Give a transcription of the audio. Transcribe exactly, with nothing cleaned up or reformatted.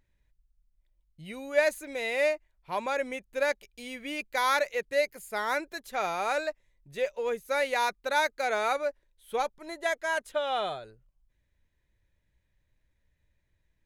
यूएसमे हमर मित्रक EV car एतेक शान्त छल जे ओहिसँ यात्रा करब स्वप्न जकाँ छल।